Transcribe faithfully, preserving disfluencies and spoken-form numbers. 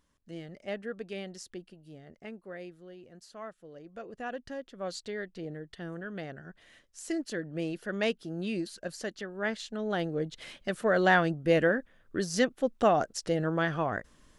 Then Edra began to speak again, and gravely and sorrowfully, but without a touch of austerity in her tone or manner, censured me for making use of such irrational language and for allowing bitter, resentful thoughts to enter my heart.